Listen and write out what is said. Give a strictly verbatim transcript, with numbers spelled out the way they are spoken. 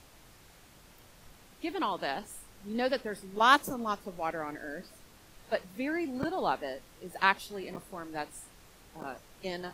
Given all this, we know that there's lots and lots of water on Earth, but very little of it is actually in a form that's uh, in